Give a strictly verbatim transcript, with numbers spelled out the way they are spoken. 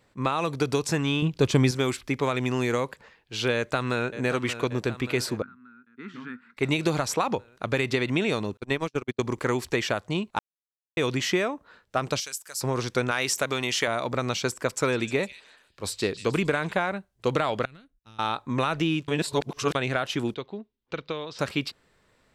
málo kto docení to, čo my sme už typovali minulý rok, že tam nerobí škodnú ten Piqué Subban. Keď niekto hrá slabo a berie deväť miliónov, to nemôže robiť dobrú krv v tej šatni. A odišiel, tam tá šestka, som hovoril, že to je najstabilnejšia obranná šestka v celej lige. Proste dobrý brankár, dobrá obrana a mladí, požovaní hráči v útoku. Trto sa chyť